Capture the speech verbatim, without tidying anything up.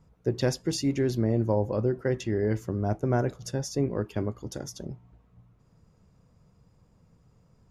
The test procedures may involve other criteria from mathematical testing or chemical testing.